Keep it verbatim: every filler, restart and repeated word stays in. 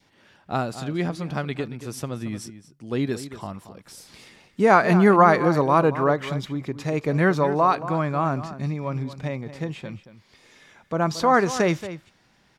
Uh, so do we have some time to get into some of these latest conflicts? Yeah, and you're right. There's a lot of directions we could take, and there's a lot going on to anyone who's paying attention. But I'm sorry to say,